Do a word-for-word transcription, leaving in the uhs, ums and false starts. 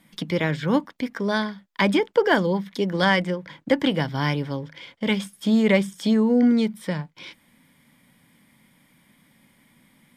Пирожок пекла, а дед по головке гладил, да приговаривал: «Расти, расти, умница!»